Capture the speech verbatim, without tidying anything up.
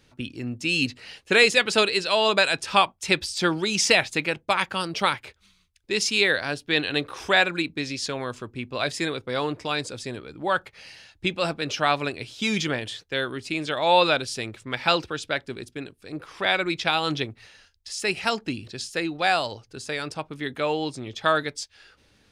Indeed. Today's episode is all about a top tips to reset, to get back on track. This year has been an incredibly busy summer for people. I've seen it with my own clients. I've seen it with work. People have been traveling a huge amount. Their routines are all out of sync. From a health perspective, it's been incredibly challenging to stay healthy, to stay well, to stay on top of your goals and your targets